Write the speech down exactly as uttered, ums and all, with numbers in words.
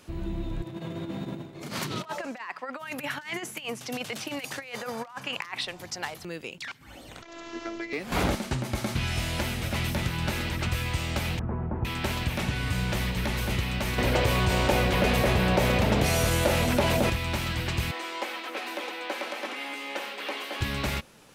Welcome back. We're going behind the scenes to meet the team that created the rocking action for tonight's movie. We can begin.